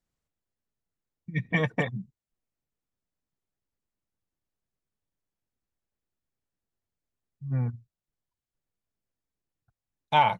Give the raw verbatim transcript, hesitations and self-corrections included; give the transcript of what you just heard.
Hum. Ah,